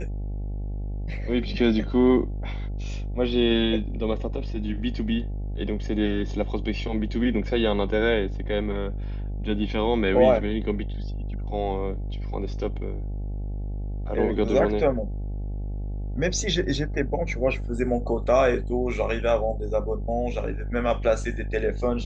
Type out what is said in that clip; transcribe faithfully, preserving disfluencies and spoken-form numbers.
Oui, puisque du coup, moi j'ai dans ma startup c'est du B deux B et donc c'est des- c'est la prospection B deux B, donc ça il y a un intérêt et c'est quand même euh, déjà différent, mais oui, Ouais, j'imagine qu'en B deux C tu prends euh, tu prends des stops euh, à longueur de journée. exactement. Même si j'ai- j'étais bon, tu vois, je faisais mon quota et tout, j'arrivais à vendre des abonnements, j'arrivais même à placer des téléphones.